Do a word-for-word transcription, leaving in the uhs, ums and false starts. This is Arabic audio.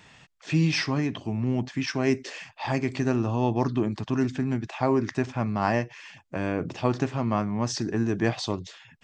في شوية غموض، في شوية حاجة كده اللي هو برضه أنت طول الفيلم بتحاول تفهم معاه، آآ بتحاول تفهم مع الممثل إيه اللي بيحصل.